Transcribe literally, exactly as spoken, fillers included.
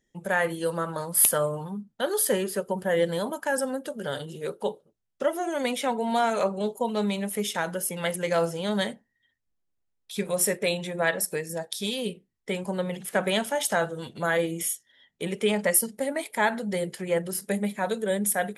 Compraria uma mansão. Eu não sei se eu compraria nenhuma casa muito grande. Eu co- provavelmente alguma algum condomínio fechado assim mais legalzinho, né? Que você tem de várias coisas aqui. Tem um condomínio que fica bem afastado, mas ele tem até supermercado dentro e é do supermercado grande, sabe?